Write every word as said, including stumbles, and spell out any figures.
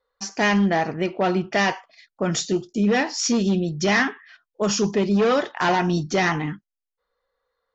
estàndard de qualitat constructiva sigui mitjà o superior a la mitjana.